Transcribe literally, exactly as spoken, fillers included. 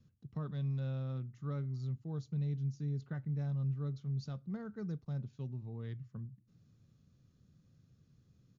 Department uh, Drugs Enforcement Agency is cracking down on drugs from South America. They plan to fill the void from